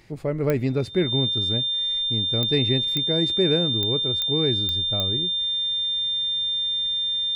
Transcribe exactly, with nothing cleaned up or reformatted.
conforme vai vindo as perguntas, né? Então tem gente que fica esperando outras coisas e tal. E